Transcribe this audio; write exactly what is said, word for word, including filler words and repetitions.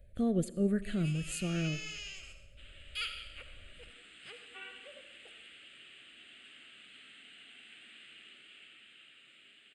Paul was overcome with sorrow.